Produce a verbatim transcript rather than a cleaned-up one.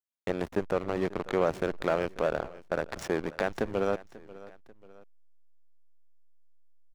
en este entorno yo creo que va a ser clave para, para que se decanten, ¿verdad?